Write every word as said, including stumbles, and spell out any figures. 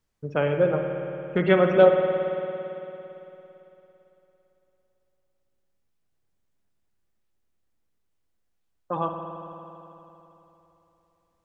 शायद है ना, क्योंकि मतलब हाँ हाँ।